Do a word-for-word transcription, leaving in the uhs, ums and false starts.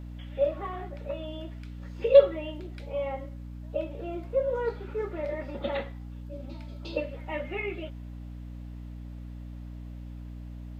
It has a ceiling, and it is similar to Jupiter because it's a very big